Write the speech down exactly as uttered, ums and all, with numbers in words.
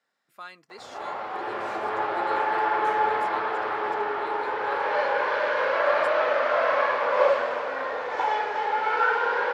Find this show